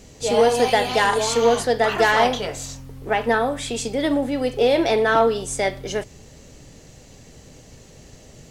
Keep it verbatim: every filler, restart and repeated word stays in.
She yeah, works yeah, with that yeah, guy. Yeah. She works with that Butterfly guy Kiss. Right now. She she did a movie with him, and now he said je.